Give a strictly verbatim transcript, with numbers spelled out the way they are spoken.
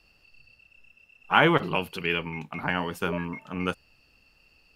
I would love to meet him and hang out with him and